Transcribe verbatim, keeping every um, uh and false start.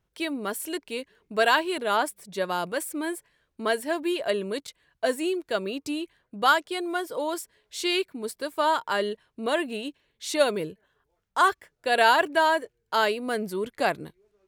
کہِ مسلہٕ کہِ براہ راست جوابس منٛز مذہبی علمٕچ عظیٖم کمیٹی، باقین منٛز اوس شیخ مصطفی ال مرغی شٲمِل، اکھ قرارداد آیہِ منظور کرنہٕ۔